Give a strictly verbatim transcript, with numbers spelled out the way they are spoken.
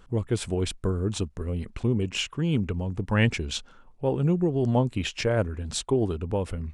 Raucous-voiced birds of brilliant plumage screamed among the branches, while innumerable monkeys chattered and scolded above him.